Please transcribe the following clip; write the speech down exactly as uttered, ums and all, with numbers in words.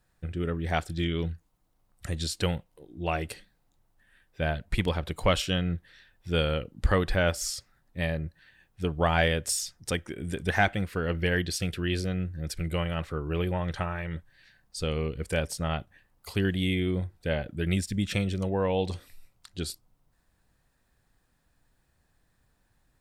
you know, do whatever you have to do. I just don't like that people have to question the protests and the riots. It's like they're happening for a very distinct reason, and it's been going on for a really long time. So if that's not clear to you that there needs to be change in the world, just